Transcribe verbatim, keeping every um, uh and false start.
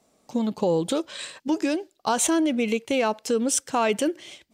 konuk oldu. Bugün Asen'le birlikte yaptığımız kaydın